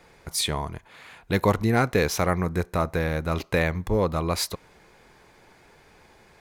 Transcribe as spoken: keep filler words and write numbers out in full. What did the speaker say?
Le coordinate saranno dettate dal tempo, dalla storia